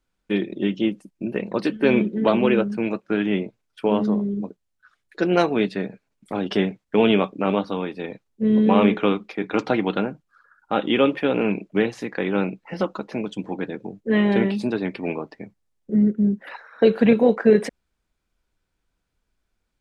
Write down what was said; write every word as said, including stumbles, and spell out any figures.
그 얘기인데 음, 어쨌든 마무리 음, 같은 것들이 좋아서 음, 막 끝나고 이제 아 이게 명언이 막 남아서 이제 막 마음이 음, 그렇게 그렇다기보다는 아 이런 표현은 왜 했을까 이런 해석 같은 거 좀 보게 되고 재밌게 네. 진짜 재밌게 본 것 같아요. 음, 음. 네, 그리고 그